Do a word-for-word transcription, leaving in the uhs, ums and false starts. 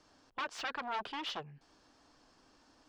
What circumlocution?